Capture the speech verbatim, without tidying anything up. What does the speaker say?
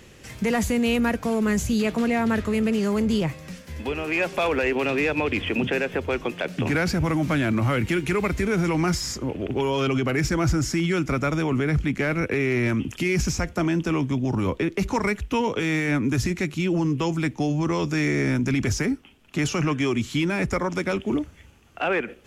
de la C N E, Marco Mancilla. ¿Cómo le va, Marco? Bienvenido, buen día. Buenos días, Paula, y buenos días, Mauricio. Muchas gracias por el contacto. Gracias por acompañarnos. A ver, quiero, quiero partir desde lo más, o de lo que parece más sencillo, el tratar de volver a explicar eh, qué es exactamente lo que ocurrió. ¿Es correcto eh, decir que aquí hubo un doble cobro de, del I P C? ¿Que eso es lo que origina este error de cálculo? A ver,